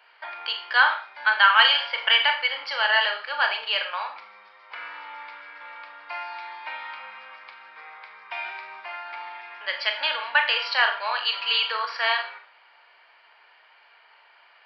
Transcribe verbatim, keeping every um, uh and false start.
திக்காக அந்த ஆயில் செப்பரேட்டாக பிரிஞ்சு வர அளவுக்கு வதங்கிடணும். இந்த சட்னி ரொம்ப டேஸ்ட்டாக இருக்கும். இட்லி, தோசை,